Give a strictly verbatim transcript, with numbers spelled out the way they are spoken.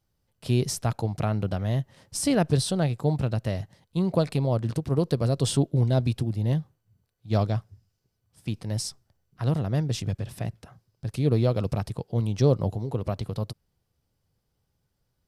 che sta comprando da me, se la persona che compra da te, in qualche modo il tuo prodotto è basato su un'abitudine, yoga, fitness, allora la membership è perfetta, perché io lo yoga lo pratico ogni giorno o comunque lo pratico tot